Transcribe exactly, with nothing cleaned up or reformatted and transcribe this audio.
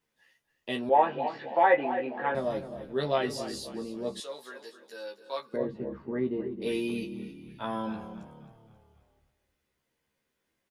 And while he's fighting, he kinda, like, realizes when he looks over that the bugbears had created a, um